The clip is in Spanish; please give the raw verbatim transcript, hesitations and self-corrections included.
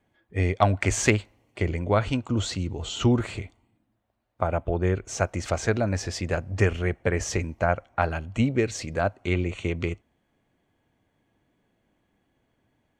eh, aunque sé que el lenguaje inclusivo surge para poder satisfacer la necesidad de representar a la diversidad L G B T.